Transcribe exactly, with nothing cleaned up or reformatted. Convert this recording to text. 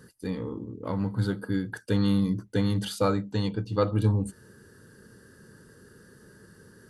que tem, alguma coisa que, que tenha, que tenha interessado e que tenha cativado, por exemplo, um